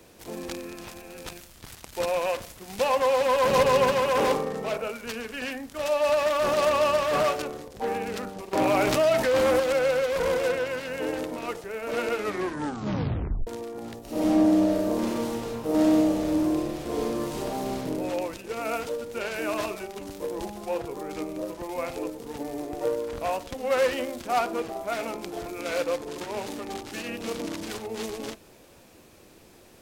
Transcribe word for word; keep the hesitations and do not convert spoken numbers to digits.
But tomorrow, by the living God, we'll rise again, again. Oh, yesterday our little troop was ridden through and through. Our swaying tattered pennants led a broken, beaten few.